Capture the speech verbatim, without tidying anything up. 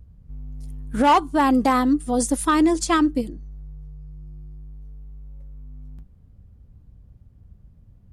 Rob Van Dam was the final champion.